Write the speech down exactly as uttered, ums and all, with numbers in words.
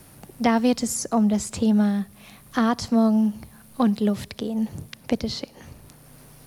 Da wird es um das Thema Atmung und Luft gehen. Bitte schön.